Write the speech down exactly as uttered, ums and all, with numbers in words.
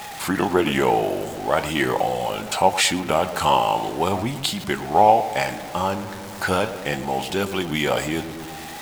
Freedom Radio, right here on talk shoe dot com, where we keep it raw and uncut, and most definitely we are here